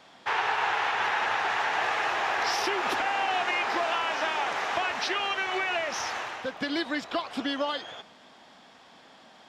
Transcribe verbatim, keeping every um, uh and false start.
Superb equaliser by Jordan Willis. The delivery's got to be right.